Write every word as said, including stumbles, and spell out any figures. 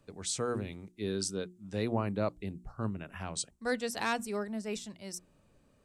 that we're serving is that they wind up in permanent housing. Burgess adds the organization is